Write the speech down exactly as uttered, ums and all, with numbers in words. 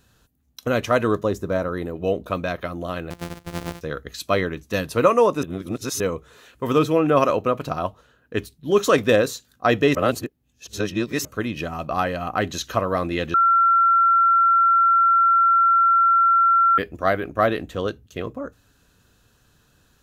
And I tried to replace the battery and it won't come back online. They're expired, it's dead. So I don't know what this is do. But for those who want to know how to open up a tile, it looks like this. I basically on this pretty job. I uh, I just cut around the edges it and pried it and pried it until it came apart.